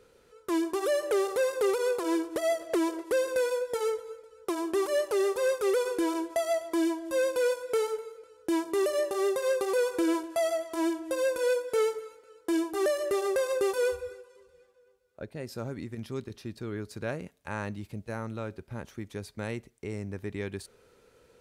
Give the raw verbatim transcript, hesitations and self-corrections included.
Okay, so I hope you've enjoyed the tutorial today, and you can download the patch we've just made in the video description.